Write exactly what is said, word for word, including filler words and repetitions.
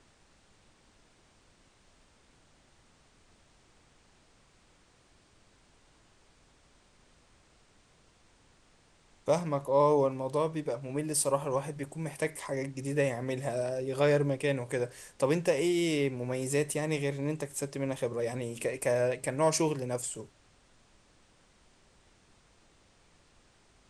فاهمك. اه، هو الموضوع بيبقى ممل الصراحة، الواحد بيكون محتاج حاجات جديدة يعملها، يغير مكانه كده. طب انت ايه مميزات يعني غير ان انت اكتسبت منها خبرة، يعني ك... ك... كنوع شغل نفسه؟